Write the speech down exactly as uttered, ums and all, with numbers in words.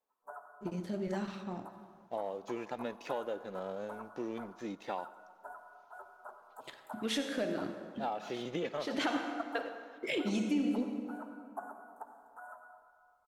也特别的好。哦，就是他们挑的可能不如你自己挑。不是可能啊，是一定，是他们一定不。